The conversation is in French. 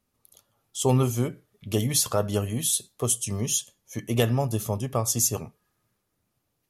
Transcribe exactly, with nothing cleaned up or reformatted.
Son neveu, Gaius Rabirius Postumus, fut également défendu par Cicéron.